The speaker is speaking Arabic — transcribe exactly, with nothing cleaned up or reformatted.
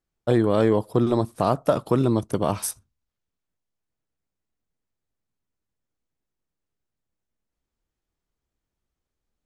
ايوه ايوه، كل ما تتعتق كل ما بتبقى احسن.